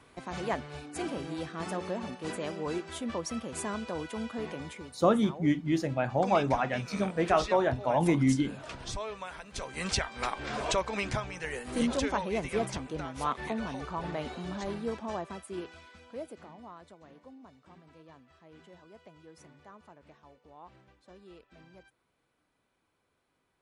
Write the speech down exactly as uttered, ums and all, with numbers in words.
發起人星期二下晝舉行記者會，宣布星期三到中區警署。所以粵語成為可愛華人之中比較多人講嘅語言。所以我們很早已經講了，做公民抗命的人。佔中發起人之一陳健民話：公民抗命唔係要破壞法治。佢一直講話，作為公民抗命嘅人係最後一定要承擔法律嘅後果，所以明日。